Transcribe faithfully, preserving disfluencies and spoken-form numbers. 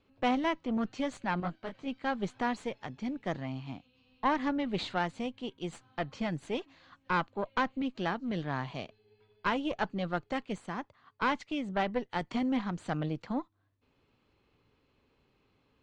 पहला तिमोथियस नामक पत्री का विस्तार से अध्ययन कर रहे हैं और हमें विश्वास है कि इस अध्ययन से आपको आत्मिक लाभ मिल रहा है। आइए अपने वक्ता के साथ आज के इस बाइबल अध्ययन में हम सम्मिलित हों।